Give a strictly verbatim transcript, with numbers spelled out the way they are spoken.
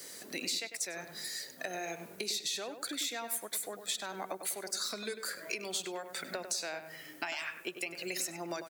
De insecten uh, is zo cruciaal voor het voortbestaan, maar ook voor het geluk in ons dorp. Dat, uh, nou ja, ik denk, er ligt een heel mooi